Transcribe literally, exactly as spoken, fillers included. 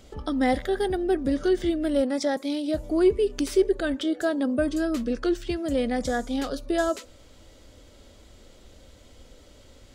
America का number बिल्कुल free में लेना चाहते हैं या कोई भी किसी भी कंट्री का नंबर जो है वो बिल्कुल फ्री में लेना चाहते हैं, उस पर आप